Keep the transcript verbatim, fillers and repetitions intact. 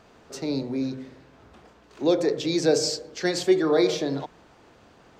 We looked at Jesus' transfiguration